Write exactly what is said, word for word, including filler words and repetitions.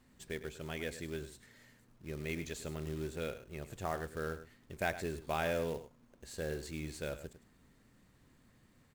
newspaper. So my guess he was, you know, maybe just someone who was a, you know, photographer. In fact, his bio says he's a photographer.